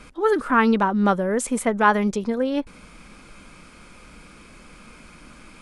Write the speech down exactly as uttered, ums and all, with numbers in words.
I wasn't crying about mothers, he said rather indignantly.